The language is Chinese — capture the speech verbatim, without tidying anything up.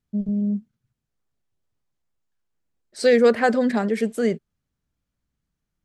嗯，所以说他通常就是自己。